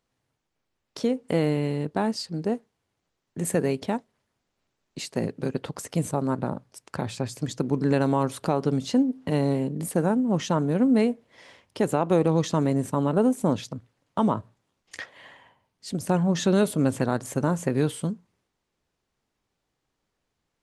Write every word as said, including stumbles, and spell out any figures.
Ki eee, ben şimdi lisedeyken işte böyle toksik insanlarla karşılaştım. İşte bullilere maruz kaldığım için eee, liseden hoşlanmıyorum ve keza böyle hoşlanmayan insanlarla da tanıştım. Ama şimdi sen hoşlanıyorsun mesela liseden seviyorsun.